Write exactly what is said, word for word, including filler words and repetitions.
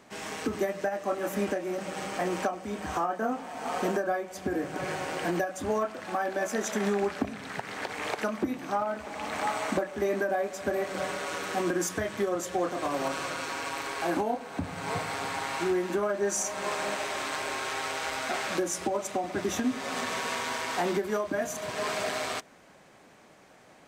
to get back on your feet again and compete harder in the right spirit. And that's what my message to you would be. Compete hard, but play in the right spirit and respect your sport above all. I hope you enjoy this, this sports competition and give your best.